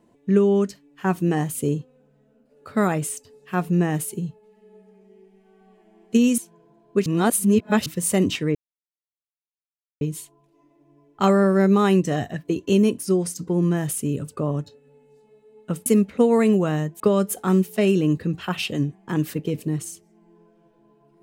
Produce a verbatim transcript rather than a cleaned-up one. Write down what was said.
Lord, have mercy. Christ, have mercy. These, which must need for centuries, are a reminder of the inexhaustible mercy of God, of His imploring words, God's unfailing compassion and forgiveness.